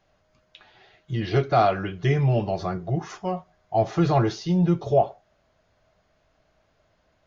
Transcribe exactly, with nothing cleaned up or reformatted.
Il jeta le démon dans un gouffre en faisant le signe de croix.